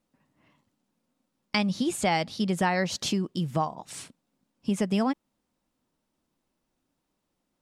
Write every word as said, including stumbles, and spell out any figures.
And he said he desires to evolve. He said the only